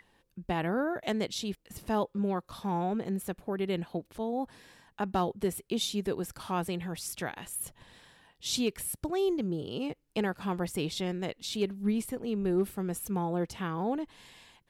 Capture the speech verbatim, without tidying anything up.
better and that she felt more calm and supported and hopeful about this issue that was causing her stress. She explained to me in our conversation that she had recently moved from a smaller town